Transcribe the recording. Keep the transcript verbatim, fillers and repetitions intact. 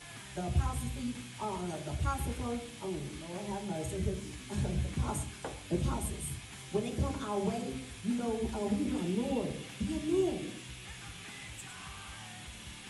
the apostasy, uh, the apocryphal, oh Lord have mercy, the apostles. When they come our way, you know, uh, we are Lord, be a man.